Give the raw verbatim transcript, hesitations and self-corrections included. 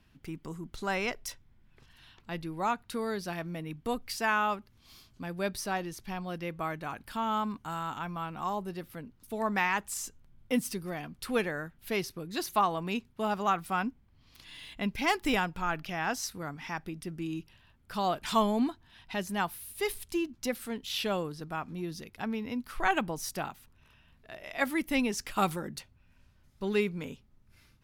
people who play it. I do rock tours. I have many books out. My website is pamela des barres dot com. Uh, I'm on all the different formats, Instagram, Twitter, Facebook. Just follow me. We'll have a lot of fun. And Pantheon Podcasts, where I'm happy to be, call it home, has now fifty different shows about music. I mean, incredible stuff. Everything is covered. Believe me.